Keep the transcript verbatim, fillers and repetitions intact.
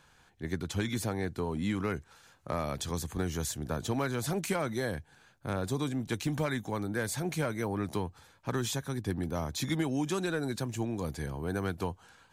이렇게 또 절기상의 또 이유를 아, 적어서 보내주셨습니다. 정말 저 상쾌하게, 아, 저도 지금 긴팔을 입고 왔는데 상쾌하게 오늘 또 하루를 시작하게 됩니다. 지금이 오전이라는 게 참 좋은 것 같아요. 왜냐면 또